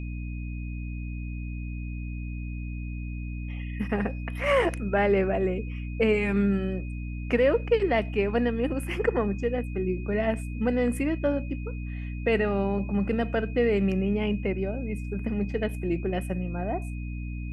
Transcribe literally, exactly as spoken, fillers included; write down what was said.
Vale, vale. Em, creo que la que, bueno, me gustan como mucho las películas, bueno, en sí de todo tipo, pero como que una parte de mi niña interior disfruta mucho las películas animadas.